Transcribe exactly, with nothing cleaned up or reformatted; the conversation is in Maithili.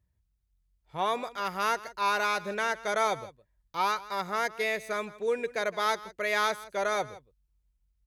हम अहाँक आराधना करब आ अहाँकेँ सम्पूर्ण करबाक प्रयास करब।